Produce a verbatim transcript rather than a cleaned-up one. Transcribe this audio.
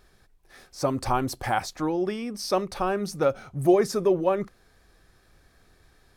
Sometimes pastoral leads, sometimes the voice of the one